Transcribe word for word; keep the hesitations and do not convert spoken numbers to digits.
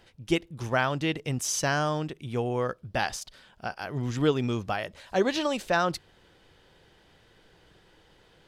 get grounded and sound your best. Uh, I was really moved by it. I originally found